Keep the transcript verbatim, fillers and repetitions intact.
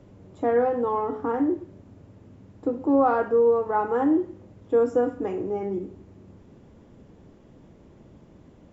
Cheryl Noronha Tunku Abdul Rahman Joseph McNally